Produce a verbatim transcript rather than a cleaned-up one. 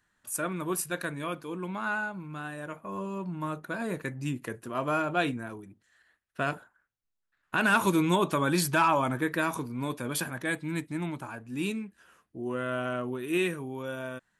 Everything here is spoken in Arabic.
سلام النابلسي ده كان يقعد يقول له ماما يا روح امك، هي كانت دي كانت تبقى بقى باينه قوي دي. فانا هاخد النقطه، ماليش دعوه، انا كده كده هاخد النقطه يا باشا، احنا كده اتنين اتنين ومتعادلين. و... وايه